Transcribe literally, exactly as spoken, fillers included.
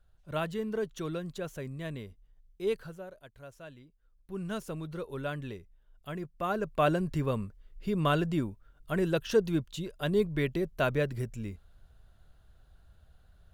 राजेंद्र चोलनच्या सैन्याने एक हजार अठरा साली पुन्हा समुद्र ओलांडले आणि पाल पालंथिवम ही मालदीव आणि लक्षद्वीपची अनेक बेटे ताब्यात घेतली.